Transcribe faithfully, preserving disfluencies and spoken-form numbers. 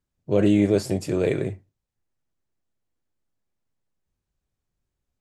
What are you listening to lately?